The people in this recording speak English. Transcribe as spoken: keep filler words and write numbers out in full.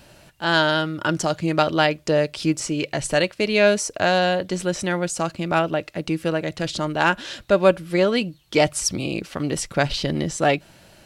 Um, I'm talking about like the cutesy aesthetic videos uh, this listener was talking about. Like, I do feel like I touched on that. But what really gets me from this question is like,